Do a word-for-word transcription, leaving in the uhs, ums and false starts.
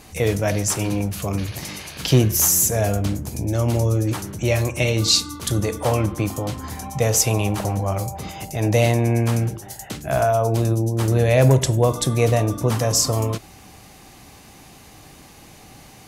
Everybody's singing, from kids, um, normal young age to the old people. They're singing Kongwaru. And then uh, we, we were able to work together and put that song